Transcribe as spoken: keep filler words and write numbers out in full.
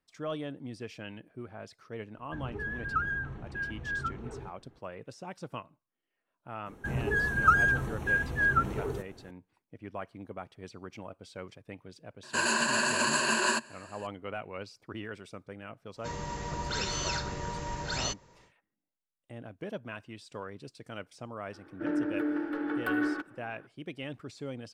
Australian musician who has created an online community uh, to teach students how to play the saxophone. Um, and you know, as you'll hear a bit in the update, and if you'd like, you can go back to his original episode, which I think was episode two ten. I don't know how long ago that was, three years or something now, it feels like. Um, and a bit of Matthew's story, just to kind of summarize and condense a bit, is that he began pursuing this